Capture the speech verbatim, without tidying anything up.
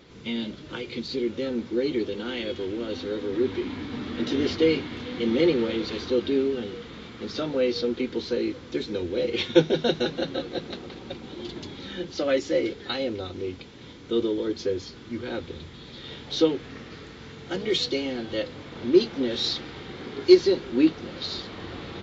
And I considered them greater than I ever was or ever would be. And to this day, in many ways, I still do. And in some ways, some people say, there's no way. So I say, I am not meek, though the Lord says, you have been. So understand that meekness isn't weakness.